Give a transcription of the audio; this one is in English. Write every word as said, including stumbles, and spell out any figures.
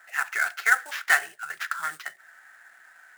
after a careful study of its content.